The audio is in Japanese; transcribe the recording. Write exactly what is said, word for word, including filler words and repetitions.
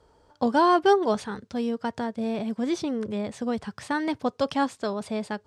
小川文吾さんという方で、ご自身ですごいたくさんねポッドキャストを制作